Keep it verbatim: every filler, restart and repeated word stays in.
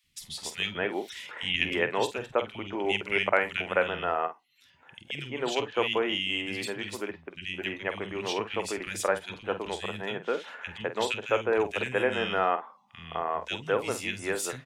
с него. него. И, и едно от нещата, които ние правим по време на и на workshop-а, и независимо дали, дали някой е бил на workshop-а или си прави самостоятелно упражненията, едно от нещата е определене на а, отделна визия за